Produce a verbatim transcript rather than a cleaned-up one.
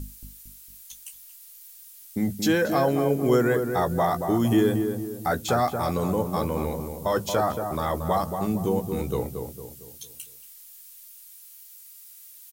Ncheanwụ nwere agba uhie, acha anụnụ anụnụ, ọcha na agba ndụ ndụ.